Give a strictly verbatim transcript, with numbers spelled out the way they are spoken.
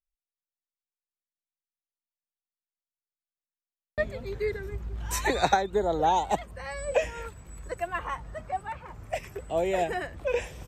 What did you do to me? I did a lot. Look at my hat. Look at my hat. Oh, yeah.